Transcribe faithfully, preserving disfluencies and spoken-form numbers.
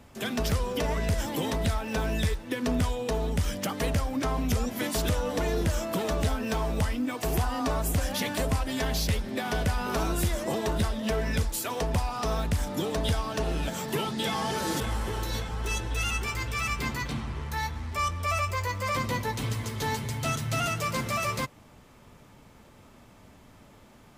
Control, yeah. Go y'all and let them know. Drop it down and move it slow. Go y'all and wind up fast. Shake your body and shake that ass. Oh y'all, you look so bad. Go y'all, go y'all.